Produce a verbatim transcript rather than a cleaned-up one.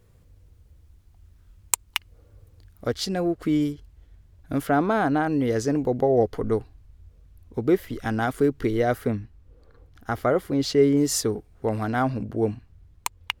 Ɔkyena wuku yi, mframa a n'ano yɛ dzen bɔbɔ wɔ po do. Obefi anafo apuei afam. Afarefo nhyiamu yi nsiw wɔ hɔn ahoboa mu.